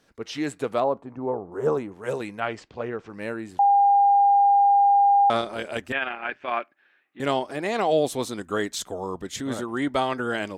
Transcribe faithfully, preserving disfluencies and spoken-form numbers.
but she has developed into a really, really nice player for Mary's. Uh, again, I thought, you know, and Anna Oles wasn't a great scorer, but she was right. a rebounder and a